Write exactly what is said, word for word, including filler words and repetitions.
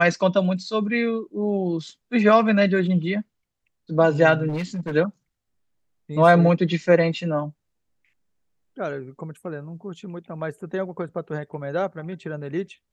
mas conta muito sobre os, os jovens, né, de hoje em dia, baseado Sim, nisso, entendeu? sim, Não é sim. muito diferente, não. Cara, como eu te falei, eu não curti muito não, mas tu tem alguma coisa pra tu recomendar pra mim, tirando Elite?